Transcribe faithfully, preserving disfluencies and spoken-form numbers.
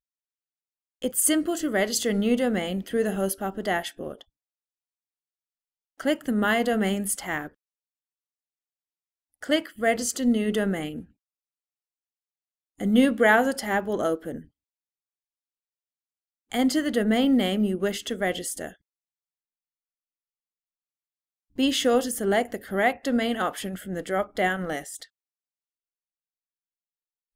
It's simple to register a new domain through the HostPapa dashboard. Click the My Domains tab. Click Register New Domain. A new browser tab will open. Enter the domain name you wish to register. Be sure to select the correct domain option from the drop-down list.